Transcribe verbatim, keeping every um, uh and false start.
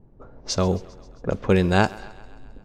So I'm gonna put in that.